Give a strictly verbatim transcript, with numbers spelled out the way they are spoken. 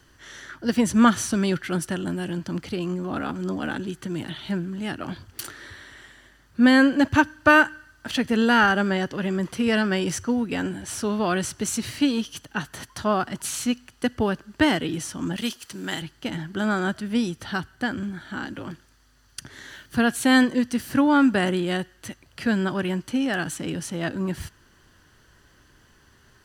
Och det finns massor med hjortronställen där runt omkring, varav några lite mer hemliga då. Men när pappa försökte lära mig att orientera mig i skogen så var det specifikt att ta ett sikte på ett berg som riktmärke. Bland annat Vithatten här då. För att sen utifrån berget kunna orientera sig och säga ungefär